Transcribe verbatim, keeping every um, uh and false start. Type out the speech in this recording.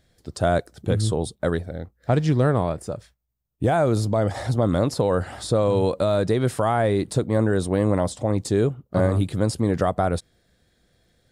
the tech, the pixels, mm-hmm. everything. How did you learn all that stuff? Yeah, it was my it was my mentor. So uh, David Fry took me under his wing when I was twenty-two, uh-huh. and he convinced me to drop out of